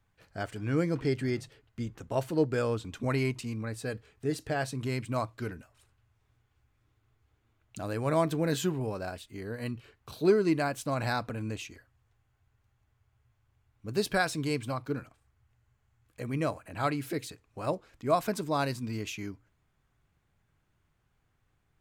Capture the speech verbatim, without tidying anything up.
After the New England Patriots beat the Buffalo Bills in twenty eighteen when I said this passing game's not good enough. Now, they went on to win a Super Bowl last year, and clearly that's not happening this year. But this passing game's not good enough. And we know it. And how do you fix it? Well, the offensive line isn't the issue.